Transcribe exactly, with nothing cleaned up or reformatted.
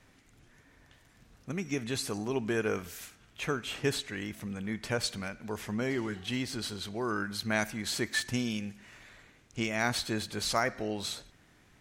Let me give just a little bit of church history from the New Testament. We're familiar with Jesus' words, Matthew sixteen. He asked his disciples,